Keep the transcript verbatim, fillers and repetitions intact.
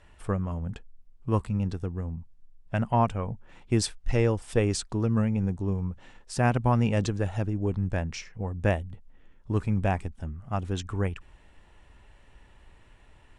for a moment, looking into the room, and Otto, his pale face glimmering in the gloom, sat upon the edge of the heavy wooden bench, or bed, looking back at them out of his great